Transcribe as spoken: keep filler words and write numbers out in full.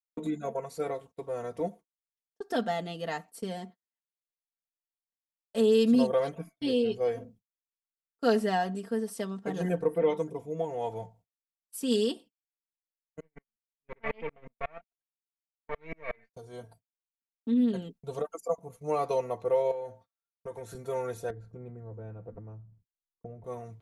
Martina, buonasera, tutto bene tu? Tutto bene, grazie. E Sono mi veramente felice, dicevi sai. cosa di cosa stiamo Oggi mi è parlando? proprio arrivato un profumo nuovo. Sì? Eh sì. Eh, Mh, Dovrebbe essere un profumo da donna, però lo consentono unisex, quindi mi va bene per me. Comunque è un